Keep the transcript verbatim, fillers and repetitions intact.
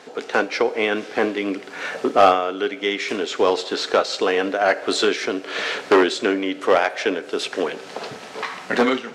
Potential and pending uh, litigation, as well as discuss land acquisition. There is no need for action at this point.